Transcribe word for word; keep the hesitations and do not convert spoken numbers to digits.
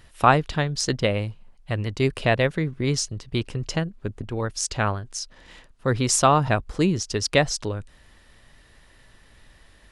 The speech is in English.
five times a day, and the Duke had every reason to be content with the dwarf's talents, for he saw how pleased his guest looked.